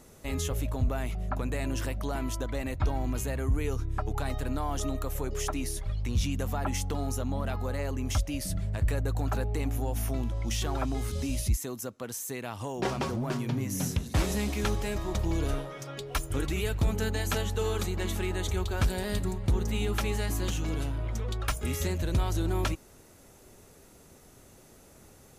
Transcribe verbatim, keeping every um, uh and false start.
Só ficam bem quando é nos reclames da Benetton, mas era real, o cá entre nós nunca foi postiço. Tingido a vários tons, amor, aguarela e mestiço. A cada contratempo vou ao fundo, o chão é movediço. E se eu desaparecer, I hope I'm the one you miss. Dizem que o tempo cura, perdi a conta dessas dores e das feridas que eu carrego. Por ti eu fiz essa jura, e se entre nós eu não vi.